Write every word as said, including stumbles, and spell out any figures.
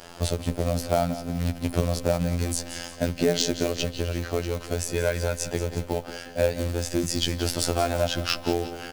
osób niepełnosprawnych, niepełnosprawnych, więc ten pierwszy kroczek, jeżeli chodzi o kwestię realizacji tego typu inwestycji, czyli dostosowania naszych szkół